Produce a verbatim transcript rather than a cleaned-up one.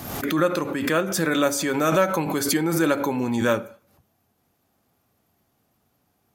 Arquitectura tropical se relacionada con cuestiones de la comunidad.